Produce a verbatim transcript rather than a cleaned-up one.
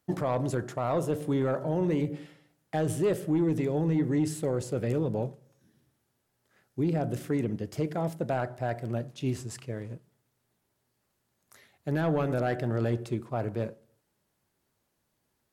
problems or trials if we are only, as if we were the only resource available. We have the freedom to take off the backpack and let Jesus carry it. And now one that I can relate to quite a bit.